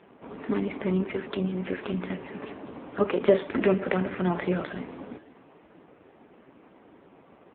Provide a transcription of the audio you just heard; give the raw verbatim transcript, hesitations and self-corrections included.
Mine is turning fifteen in fifteen seconds. Okay, just don't put on the phone, I'll see you outside.